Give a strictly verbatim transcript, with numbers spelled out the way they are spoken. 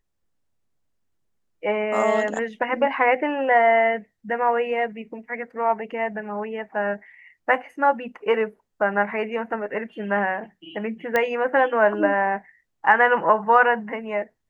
اه، آه، لا. مش بحب الحاجات الدموية، بيكون في حاجات رعب كده دموية، ف بحس ان هو بيتقرف. فانا الحاجات دي مثلا متقرفش منها. طب انتي زيي مثلا ولا انا اللي مقفرة الدنيا؟